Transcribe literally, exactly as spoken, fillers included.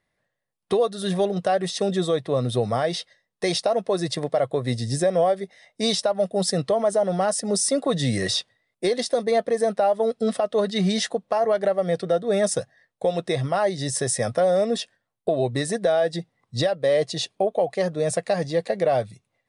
Todos os voluntários tinham dezoito anos ou mais, testaram positivo para a covid dezenove e estavam com sintomas há no máximo cinco dias. Eles também apresentavam um fator de risco para o agravamento da doença, como ter mais de sessenta anos, ou obesidade, diabetes ou qualquer doença cardíaca grave.